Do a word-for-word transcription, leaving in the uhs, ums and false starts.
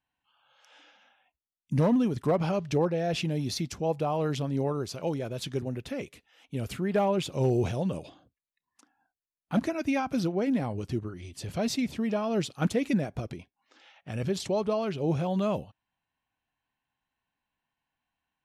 Normally with Grubhub, DoorDash, you know, you see twelve dollars on the order. It's like, oh yeah, that's a good one to take. You know, three dollars. Oh, hell no. I'm kind of the opposite way now with Uber Eats. If I see three dollars, I'm taking that puppy. And if it's twelve dollars, oh, hell no.